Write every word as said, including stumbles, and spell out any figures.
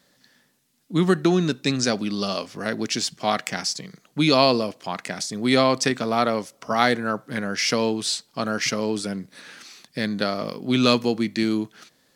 we were doing the things that we love, right? Which is podcasting. We all love podcasting. We all take a lot of pride in our in our shows, on our shows, and and uh, we love what we do.